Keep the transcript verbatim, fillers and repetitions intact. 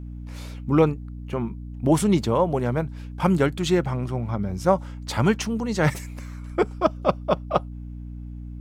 물론 좀 모순이죠. 뭐냐면 밤 열두 시에 방송하면서 잠을 충분히 자야 된다.